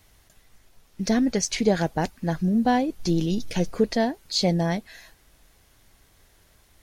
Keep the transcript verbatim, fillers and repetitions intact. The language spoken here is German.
Damit ist Hyderabad nach Mumbai, Delhi, Kalkutta, Chennai